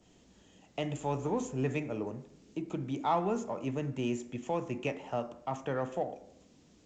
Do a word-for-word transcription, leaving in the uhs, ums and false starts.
And for those living alone, it could be hours or even days before they get help after a fall.